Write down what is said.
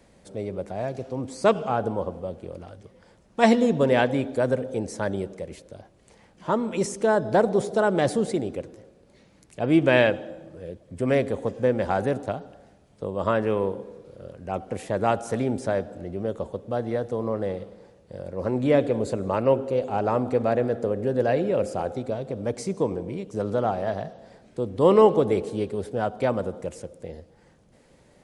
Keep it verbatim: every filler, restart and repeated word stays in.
उसने ये बताया कि तुम सब आदम और हव्वा की औलाद हो। पहली बुनियादी कदर इंसानियत का रिश्ता है। हम इसका दर्द उस तरह महसूस ही नहीं करते। अभी मैं जुमे के खुतबे में हाजिर था तो वहाँ जो डॉक्टर शहजाद सलीम साहब ने जुमे का खुतबा दिया तो उन्होंने रोहिंग्या के मुसलमानों के आलाम के बारे में तवज्जो दिलाई और साथ ही कहा कि मेक्सिको में भी एक ज़लज़ला आया है तो दोनों को देखिए कि उसमें आप क्या मदद कर सकते हैं।